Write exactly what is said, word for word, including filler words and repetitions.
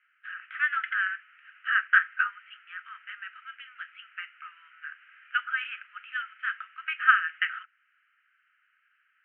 ค่ะถ้าเราจะผ่าตัดเอาสิ่งเนี้ยออกได้ไหมเพราะมันเป็นเหมือนสิ่งแปลกปลอมอะเราเคยเห็นคนที่เรารู้จักเขาก็ไปผ่าแต่เขา